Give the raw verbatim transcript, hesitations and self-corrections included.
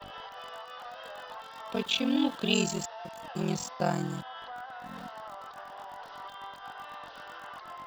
Почему кризис в Афганистане?